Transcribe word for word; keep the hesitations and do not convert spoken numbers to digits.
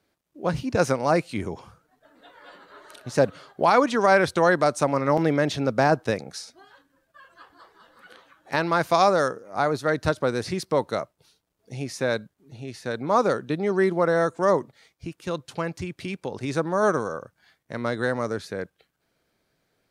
Well, he doesn't like you. He said, why would you write a story about someone and only mention the bad things? And my father, I was very touched by this. He spoke up. He said, he said, Mother, didn't you read what Eric wrote? He killed twenty people. He's a murderer. And my grandmother said,